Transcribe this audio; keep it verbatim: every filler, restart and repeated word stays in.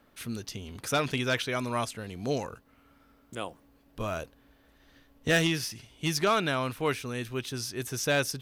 from the team because I don't think he's actually on the roster anymore. No. But, yeah, he's he's gone now, unfortunately, which is it's a sad situation.